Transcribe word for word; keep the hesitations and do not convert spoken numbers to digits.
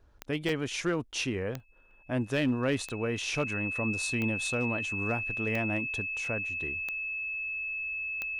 They gave a shrill cheer, and then raced away shuddering from the scene of so much rapidly enacted tragedy.